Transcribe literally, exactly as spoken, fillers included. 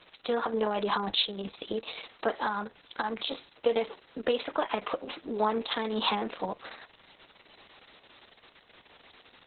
still have no idea how much you need to eat, but um, I'm just gonna, basically I put one tiny handful